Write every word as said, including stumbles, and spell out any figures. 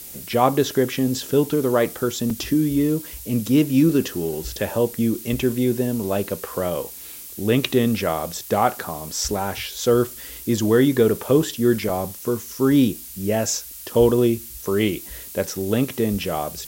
Job descriptions filter the right person to you and give you the tools to help you interview them like a pro. LinkedInjobs.com slash surf is where you go to post your job for free. Yes, totally free. That's LinkedInjobs.com